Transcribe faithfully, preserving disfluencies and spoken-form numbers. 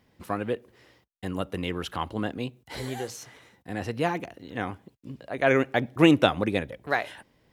in front of it and let the neighbors compliment me. And you just... And I said, yeah, I got, you know, I got a, a green thumb. What are you going to do? Right.